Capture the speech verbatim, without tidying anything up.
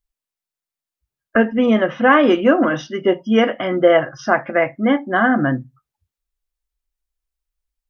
It wiene frije jonges dy't it hjir en dêr sa krekt net namen.